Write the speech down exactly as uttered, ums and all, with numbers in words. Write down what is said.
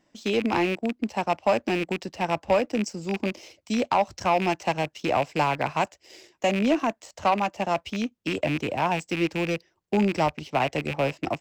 jedem einen guten Therapeuten, eine gute Therapeutin zu suchen, die auch Traumatherapie auf Lager hat. Denn mir hat Traumatherapie, E M D R heißt die Methode, unglaublich weitergeholfen. Auf